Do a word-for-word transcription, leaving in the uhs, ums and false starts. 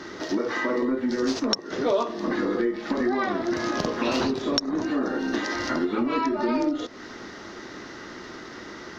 Let's fight a legendary soccer. Sure. Until at age twenty-one, the prodigal son returned and was anointed the new